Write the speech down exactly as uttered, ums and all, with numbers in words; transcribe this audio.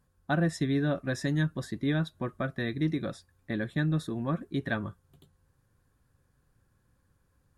Ha recibido reseñas positivas por parte de críticos, elogiando su humor y trama.